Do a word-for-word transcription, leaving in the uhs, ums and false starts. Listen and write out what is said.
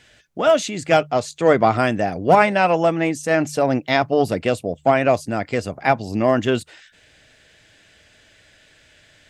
Well, she's got a story behind that. Why not a lemonade stand selling apples? I guess we'll find out. It's not a case of apples and oranges.